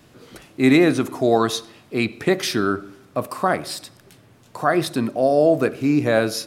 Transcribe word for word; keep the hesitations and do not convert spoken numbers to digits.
It is, of course, a picture of Christ. Christ and all that he has